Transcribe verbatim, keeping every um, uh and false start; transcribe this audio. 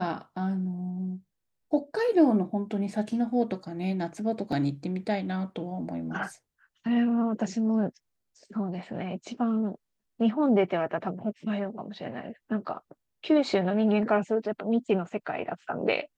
あ、あの、北海道の本当に先の方とかね、夏場とかに行ってみたいなとは思いまあ、す。それは私も、そうですね。一番、日本でって言われたら多分北海道かもしれないです。なんか、九州の人間からするとやっぱ未知の世界だったんで、